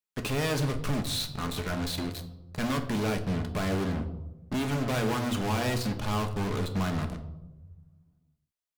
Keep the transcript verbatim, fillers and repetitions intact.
The cares of a prince, answered Ramasut, cannot be lightened by a woman, even by one as wise and powerful as my mother.